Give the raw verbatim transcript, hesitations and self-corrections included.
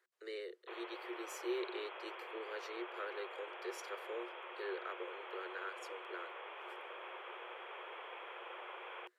Mais ridiculisé et découragé par le comte de Strafford, il abandonna son plan.